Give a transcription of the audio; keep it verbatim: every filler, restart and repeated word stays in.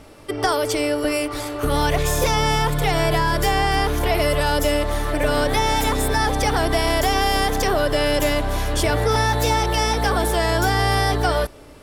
Точили гори всіх три ряди, три ряди, роди рясно в чого дери, в чого дери, щоб